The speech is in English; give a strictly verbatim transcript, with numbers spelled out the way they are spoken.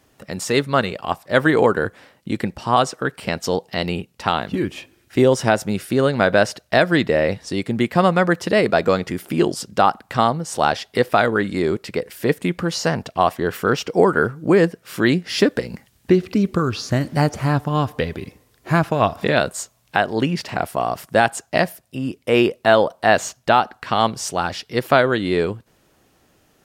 and save money off every order, you can pause or cancel any time. Huge. Feals has me feeling my best every day, so you can become a member today by going to feals.com slash if I were you to get fifty percent off your first order with free shipping. fifty percent? That's half off, baby. Half off. Yeah, it's at least half off. That's F-E-A-L-S dot com slash if I were you.